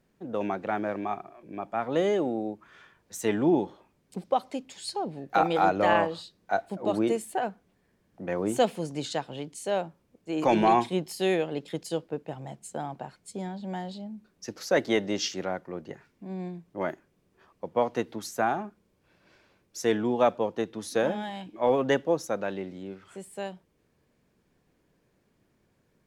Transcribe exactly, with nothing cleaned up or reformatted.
dont ma grand-mère m'a parlé, ou c'est lourd? Vous portez tout ça, vous, comme ah, héritage. Alors, vous portez oui. ça. Ben oui. Ça, il faut se décharger de ça. Comment? L'écriture. L'écriture peut permettre ça en partie, hein, j'imagine. C'est tout ça qui est déchirant, Claudia. Mm. Oui. On porte tout ça. C'est lourd à porter tout seul. Ouais. On dépose ça dans les livres. C'est ça.